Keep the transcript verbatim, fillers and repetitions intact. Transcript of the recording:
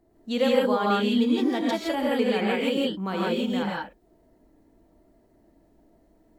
இரவு வானில் மின்னும் நட்சத்திரங்களின் அழகில் மயங்கினார்.